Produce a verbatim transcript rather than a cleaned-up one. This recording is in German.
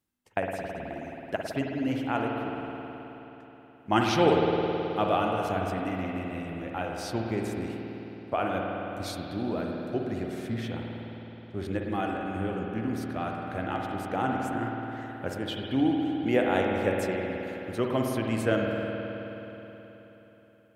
teilt sich die Menge. Das finden nicht alle cool. Manche schon, aber andere sagen sich, nee, nee, nee, nee, also so geht's nicht. Vor allem bist du ein publicher Fischer. Du hast nicht mal einen höheren Bildungsgrad, keinen Abschluss, gar nichts. Ne? Was willst du mir eigentlich erzählen? Und so kommst du zu diesem